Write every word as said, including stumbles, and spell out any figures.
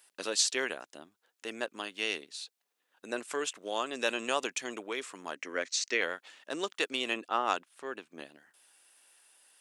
As I stared at them, they met my gaze. And then first one and then another turned away from my direct stare and looked at me in an odd, furtive manner.